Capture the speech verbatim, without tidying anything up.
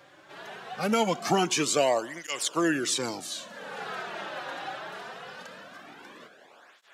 I know what crunches are. You can go screw yourselves.